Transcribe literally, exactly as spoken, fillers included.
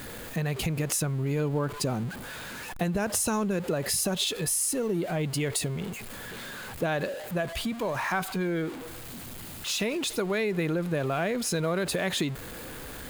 and I can get some real work done. And that sounded like such a silly idea to me, that that people have to change the way they live their lives in order to actually